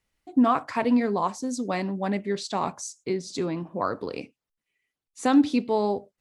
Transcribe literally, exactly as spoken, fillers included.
not cutting your losses when one of your stocks is doing horribly. Some people